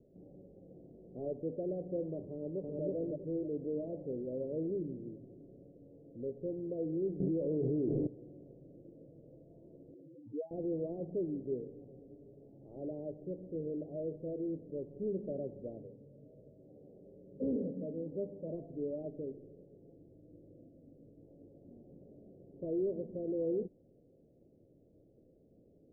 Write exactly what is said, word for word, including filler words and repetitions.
او چې کله په مخامخ بدن ټول وګواته یو غوږی نو ثم یذعه بیا واچوي دی على شقه الایسر فکیر طرف باندې په دې طرف دی واچوي فیغسل